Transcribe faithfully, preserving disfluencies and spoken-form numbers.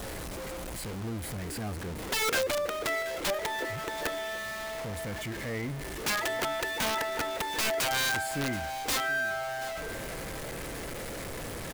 So blues thing sounds good. Of course, that's your A, the C.